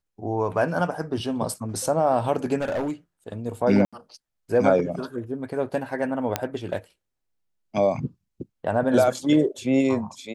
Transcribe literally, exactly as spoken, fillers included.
وبعدين انا بحب الجيم اصلا، بس انا هارد جينر قوي فاهمني، رفيع. مم. زي ما انت ايوه. لسه داخل الجيم كده. وتاني حاجه ان انا ما بحبش الاكل. اه. يعني انا لا، بالنسبه لي. في في اه. في